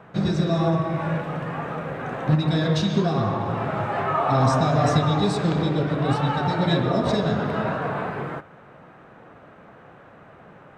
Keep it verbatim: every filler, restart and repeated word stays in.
Vítězila Monika Jakšíková a stává se vítězkou této kategorie. Blahopřejeme.